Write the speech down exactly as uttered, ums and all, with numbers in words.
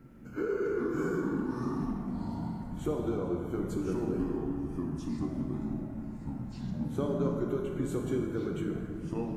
Sors dehors, je vais faire une séance d'abonnement. Sors dehors que toi tu puisses sortir de ta voiture.